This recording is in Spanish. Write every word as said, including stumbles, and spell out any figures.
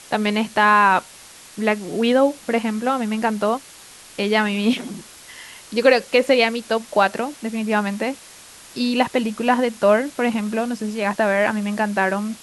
También está Black Widow, por ejemplo, a mí me encantó. Ella a mí, yo creo que sería mi top cuatro definitivamente. Y las películas de Thor, por ejemplo, no sé si llegaste a ver, a mí me encantaron.